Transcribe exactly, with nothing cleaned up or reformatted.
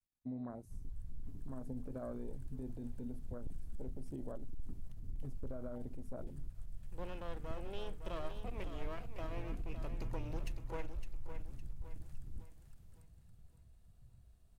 como más, más enterado de, de, de, de los puertos, pero pues sí, igual esperar a ver qué sale. Bueno, la verdad mi trabajo me lleva a estar en contacto con muchos puertos,